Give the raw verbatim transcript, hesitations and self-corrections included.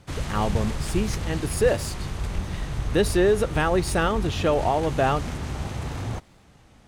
album Cease and Desist. This is Valley Sounds, a show all about